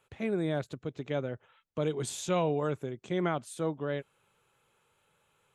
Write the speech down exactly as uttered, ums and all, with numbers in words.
pain in the ass to put together, but it was so worth it. It came out so great.